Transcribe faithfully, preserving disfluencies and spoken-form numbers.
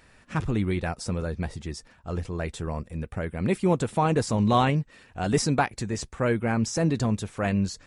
happily read out some of those messages a little later on in the programme. And if you want to find us online, uh, listen back to this programme, send it on to friends,